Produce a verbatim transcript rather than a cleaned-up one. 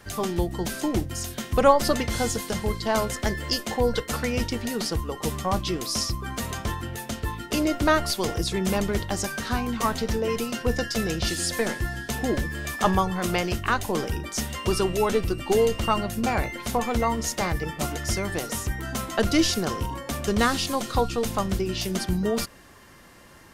for local foods, but also because of the hotel's unequaled creative use of local produce. Enid Maxwell is remembered as a kind-hearted lady with a tenacious spirit, who, among her many accolades, was awarded the Gold Crown of Merit for her long-standing public service. Additionally, the National Cultural Foundation's most